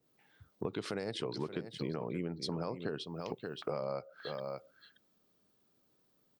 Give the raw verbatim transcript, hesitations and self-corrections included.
Look at financials. Look, look at, financials. at you know look even at, some, you know, healthcare, some healthcare, some healthcare, uh, uh,